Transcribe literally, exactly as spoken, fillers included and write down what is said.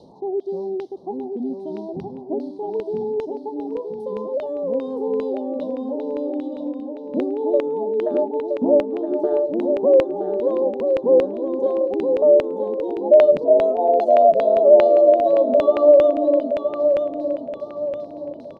What we do with the pumpkin salad? What shall we do with the pumpkin salad?